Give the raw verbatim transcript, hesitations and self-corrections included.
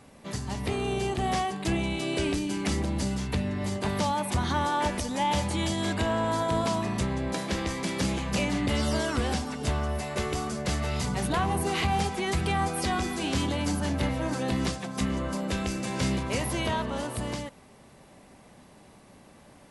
I feel that grief. I force my heart to let you go. Indifferent. As long as you hate, you've got strong feelings. Indifferent is the opposite.